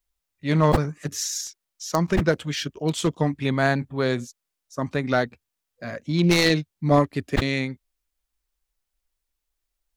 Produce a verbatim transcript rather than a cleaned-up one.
you know, it's something that we should also complement with something like uh, email marketing,